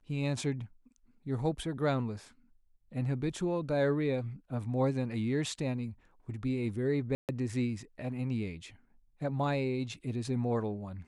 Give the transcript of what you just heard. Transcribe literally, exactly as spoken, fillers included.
He answered, "Your hopes are groundless. An habitual diarrhea of more than a year's standing would be a very bad disease at any age. At my age, it is a mortal one."